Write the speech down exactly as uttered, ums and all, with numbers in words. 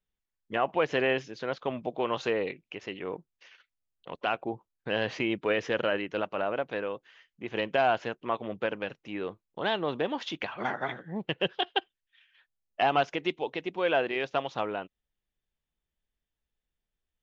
No, puede ser, es, suenas como un poco, no sé, qué sé yo, otaku. Eh, sí, puede ser rarito la palabra, pero diferente a ser tomado como un pervertido. Hola, nos vemos, chica. Además, ¿qué tipo, qué tipo de ladrillo estamos hablando?